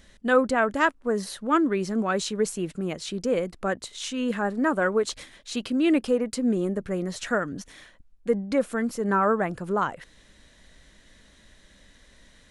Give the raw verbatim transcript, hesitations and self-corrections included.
No doubt that was one reason why she received me as she did, but she had another which she communicated to me in the plainest terms, the difference in our rank of life.